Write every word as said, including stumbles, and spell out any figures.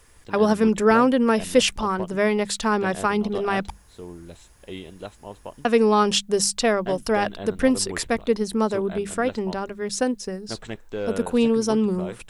I will have him drowned in my fish pond the very next time I find him in my apartment. Having launched this terrible threat, the prince expected his mother would be frightened out of her senses, but the queen was unmoved.